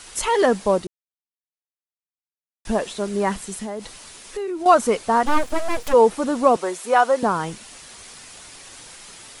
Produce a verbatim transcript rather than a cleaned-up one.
telebody perched on the ass's head. Who was it that opened the door for the robbers the other night?